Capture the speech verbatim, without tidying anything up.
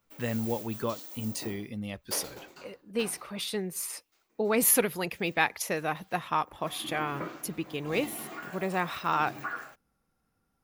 than what we got into in the episode? These questions always sort of link me back to the, the heart posture to begin with. What is our heart